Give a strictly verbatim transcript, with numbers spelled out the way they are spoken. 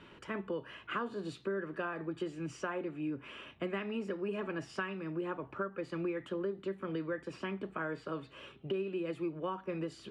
temple houses the Spirit of God, which is inside of you. And that means that we have an assignment, we have a purpose, and we are to live differently. We're to sanctify ourselves daily as we walk in this